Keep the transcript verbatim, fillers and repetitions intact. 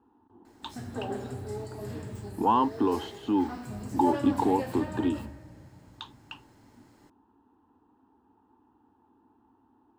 one plus two go equal to three.